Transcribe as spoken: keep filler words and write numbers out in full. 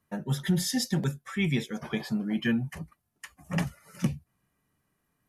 was consistent with previous earthquakes in the region.